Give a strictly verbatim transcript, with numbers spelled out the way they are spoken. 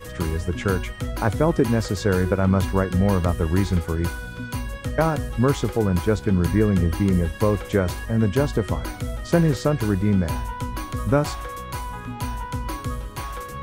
as the church, I felt it necessary that I must write more about the reason for evil. God, merciful and just in revealing his being as both just and the justifier, sent his Son to redeem man. Thus,